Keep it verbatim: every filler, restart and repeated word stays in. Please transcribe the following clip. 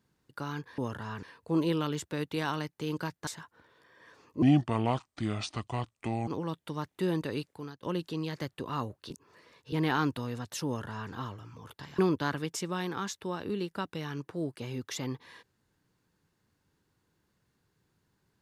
suoraan, kun illallispöytiä alettiin kattasa. Niinpä lattiasta kattoon ulottuvat työntöikkunat olikin jätetty auki, ja ne antoivat suoraan aallonmurtajan. Minun tarvitsi vain astua yli kapean puukehyksen,